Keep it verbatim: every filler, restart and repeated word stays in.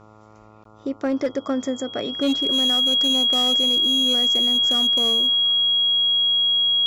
He pointed to concerns about equal treatment of automobiles in the E U as an example.